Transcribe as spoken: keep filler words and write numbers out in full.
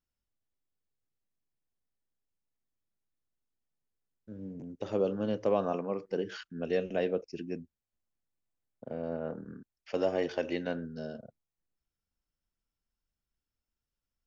مم، منتخب ألمانيا طبعا على مر التاريخ مليان لعيبة كتير جدا. آم، فده هيخلينا ن-